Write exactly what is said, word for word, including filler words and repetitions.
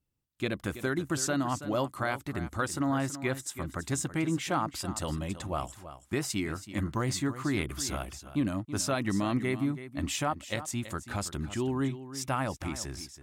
Get up to thirty percent off well-crafted and personalized gifts from participating shops until May twelfth. This year, embrace your creative side. You know, the side your mom gave you, and shop Etsy for custom jewelry, style pieces,